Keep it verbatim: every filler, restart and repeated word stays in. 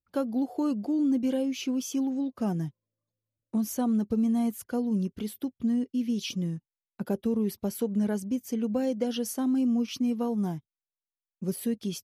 как глухой гул набирающего силу вулкана. Он сам напоминает скалу неприступную и вечную, о которую способна разбиться любая, даже самая мощная волна. Высокий